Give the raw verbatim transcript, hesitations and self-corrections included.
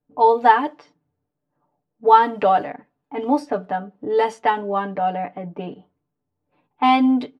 All that, one dollar, and most of them less than one dollar a day. And